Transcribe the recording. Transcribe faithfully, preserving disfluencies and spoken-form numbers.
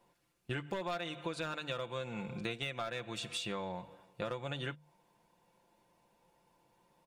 율법 아래 있고자 하는 여러분, 내게 말해 보십시오. 여러분은 율법